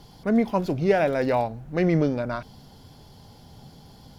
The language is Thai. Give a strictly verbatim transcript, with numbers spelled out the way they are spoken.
ไม่มีความสุขเหี้ยอะไรระยองไม่มีมึงอะนะ